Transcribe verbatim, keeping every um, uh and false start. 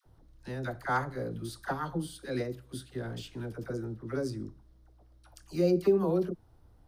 né, da carga dos carros elétricos que a China está trazendo para o Brasil. E aí tem uma outra